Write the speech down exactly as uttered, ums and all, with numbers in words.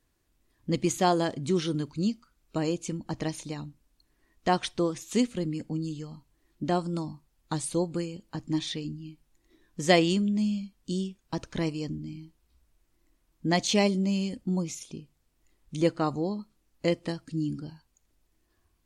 Написала дюжину книг по этим отраслям, так что с цифрами у нее давно особые отношения, взаимные и откровенные. Начальные мысли. Для кого эта книга?